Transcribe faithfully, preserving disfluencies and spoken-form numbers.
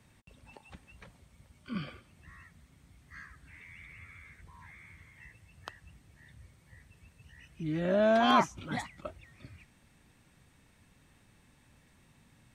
Yes, nice.